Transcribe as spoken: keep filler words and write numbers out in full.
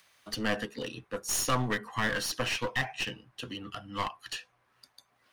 automatically, but some require a special action to be unlocked.